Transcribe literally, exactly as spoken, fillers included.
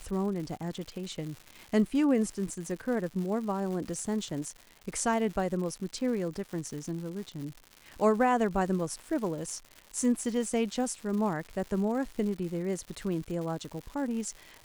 thrown into agitation, and few instances occurred of more violent dissensions excited by the most material differences in religion, or rather by the most frivolous, since it is a just remark that the more affinity there is between theological parties,